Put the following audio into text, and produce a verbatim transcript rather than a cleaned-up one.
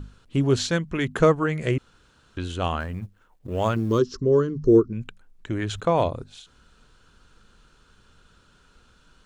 He was simply covering a design, one much more important to his cause.